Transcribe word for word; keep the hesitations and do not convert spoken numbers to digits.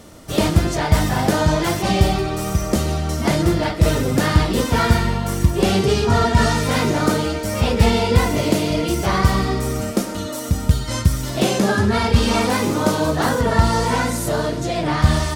E annuncia la parola che da nulla crea l'umanità, che dimora tra noi ed è la verità. E con Maria la nuova aurora sorgerà.